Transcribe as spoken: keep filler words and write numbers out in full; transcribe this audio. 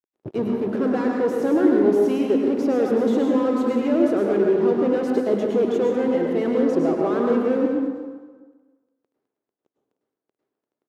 If you come back this summer, you will see that Pixar's Mission Logs videos are going to be helping us to educate children and families about Rendezvous,